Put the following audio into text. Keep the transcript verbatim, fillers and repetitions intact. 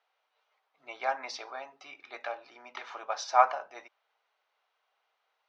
Negli anni seguenti l'età limite fu oltrepassata de